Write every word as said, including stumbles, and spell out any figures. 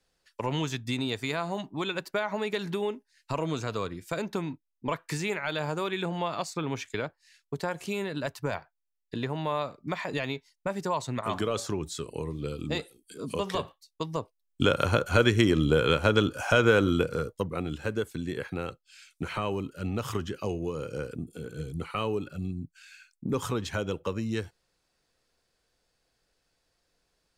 الرموز الدينية فيها هم ولا الأتباع هم يقلدون هالرموز هذولي. فأنتم مركزين على هذولي اللي هم أصل المشكلة وتاركين الأتباع اللي هم ما يعني ما في تواصل معهم. الجراس روتس أو ال... بالضبط بالضبط. لا هذه هي هذا هذا طبعا الهدف اللي احنا نحاول أن نخرج أو نحاول أن نخرج هذا القضية